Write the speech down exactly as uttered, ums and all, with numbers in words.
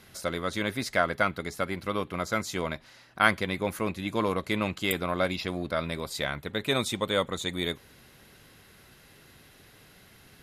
l'evasione fiscale, tanto che è stata introdotta una sanzione anche nei confronti di coloro che non chiedono la ricevuta al negoziante. Perché non si poteva proseguire